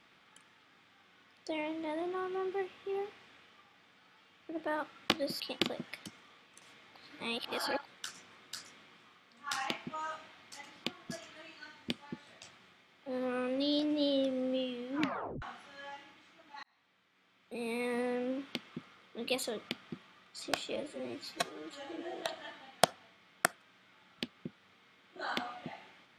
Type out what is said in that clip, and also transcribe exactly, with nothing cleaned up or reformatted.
Is there another non-member here? What about this? Can't click. I guess so. Um, Nini Mew. And I guess I'll see if she has any.